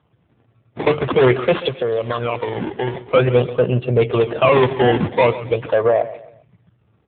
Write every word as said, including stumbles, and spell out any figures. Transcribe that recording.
Secretary Christopher, among others, urged President Clinton to make a retaliatory clause against Iraq.